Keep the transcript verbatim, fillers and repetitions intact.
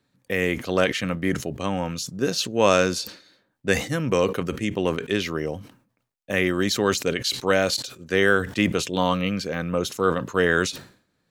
a collection of beautiful poems. This was the hymn book of the people of Israel, a resource that expressed their deepest longings and most fervent prayers